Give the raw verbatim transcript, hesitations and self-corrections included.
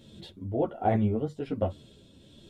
bot eine juristische Beratung